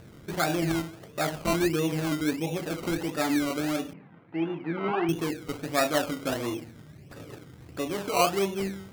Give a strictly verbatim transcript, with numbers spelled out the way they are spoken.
साले हैं, पाकिस्तानी लोग हैं जो बहुत अच्छे से कामयाब हैं और पूरी दुनिया उनसे इस्तेफादा हासिल कर रही है। तो दोस्तों आप लोग भी